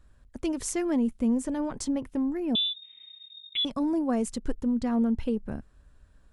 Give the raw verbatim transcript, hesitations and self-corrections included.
I think of so many things and I want to make them real. The only way is to put them down on paper.